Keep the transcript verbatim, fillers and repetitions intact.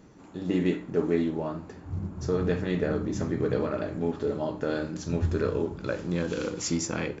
live it the way you want. So definitely there will be some people that wanna like move to the mountains move to the like near the seaside